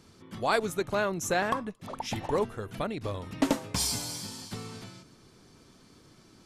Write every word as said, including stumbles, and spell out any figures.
Why was the clown sad? She broke her funny bone.